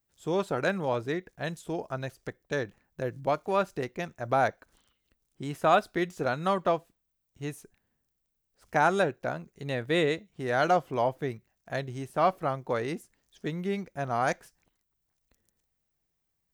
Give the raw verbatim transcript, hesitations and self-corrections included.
So sudden was it and so unexpected that Buck was taken aback. He saw spits run out of his scarlet tongue in a way he had of laughing, and he saw Francois swinging an axe